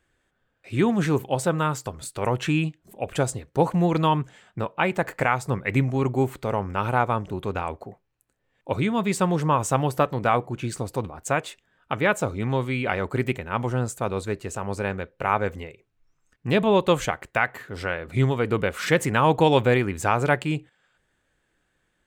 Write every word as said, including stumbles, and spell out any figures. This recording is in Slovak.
Hume žil v osemnástom storočí, v občasne pochmúrnom, no aj tak krásnom Edinburgu, v ktorom nahrávam túto dávku. O Humeovi som už mal samostatnú dávku číslo stodvadsať a viac o Humeovi aj o kritike náboženstva dozviete samozrejme práve v nej. Nebolo to však tak, že v Humeovej dobe všetci naokolo verili v zázraky,